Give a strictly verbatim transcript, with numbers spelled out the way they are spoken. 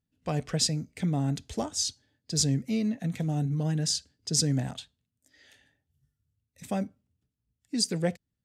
by pressing Command plus to zoom in and Command minus to zoom out. If I use the rect